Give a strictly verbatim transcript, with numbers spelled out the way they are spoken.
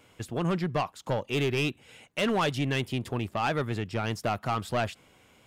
Just one hundred bucks. Call eight eight eight N Y G nineteen twenty-five or visit giants dot com slash